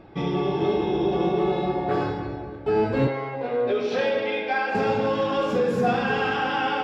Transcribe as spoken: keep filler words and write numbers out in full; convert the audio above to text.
Eu chego em casa, você sabe,